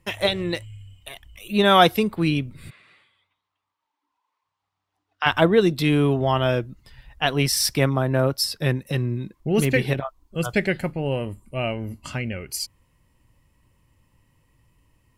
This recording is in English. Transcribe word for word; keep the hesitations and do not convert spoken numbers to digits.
And, you know, I think we, I, I really do want to at least skim my notes and, and well, maybe pick, hit on. Let's pick a couple of uh, high notes.